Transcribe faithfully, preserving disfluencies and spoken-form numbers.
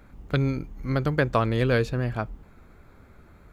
มันมันต้องเป็นตอนนี้เลยใช่ไหมครับ